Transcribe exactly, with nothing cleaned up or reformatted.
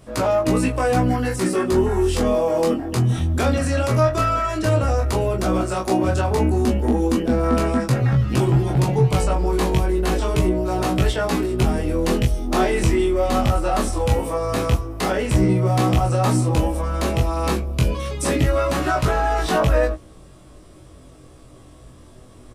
Kakuzipa ya monesi solution. Ganizi laka banja lako na wanzako bacha kukukunda. Mungu Mungu pasa moyo wali na cholinga na presha uli nayo. Aiziwa aza sofa, aiziwa aza sofa. Singiwe una presha we.